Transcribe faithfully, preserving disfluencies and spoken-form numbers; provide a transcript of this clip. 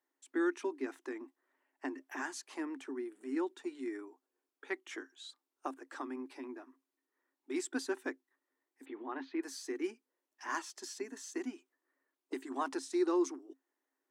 spiritual gifting, and ask Him to reveal to you pictures of the coming kingdom. Be specific. If you want to see the city, ask to see the city. If you want to see those